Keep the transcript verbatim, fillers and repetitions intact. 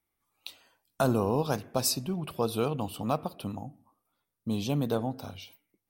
Alors elle passait deux ou trois heures dans son appartement, mais jamais davantage.